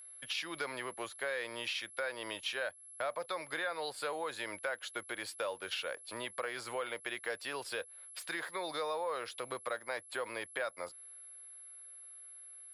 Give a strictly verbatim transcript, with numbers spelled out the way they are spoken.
чудом не выпуская ни щита, ни меча, а потом грянулся озимь так, что перестал дышать. Непроизвольно перекатился, встряхнул головой, чтобы прогнать темные пятна.